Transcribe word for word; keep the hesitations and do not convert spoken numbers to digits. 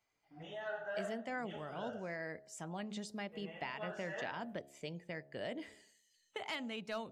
Isn't there a world where someone just might be bad at their job but think they're good and they don't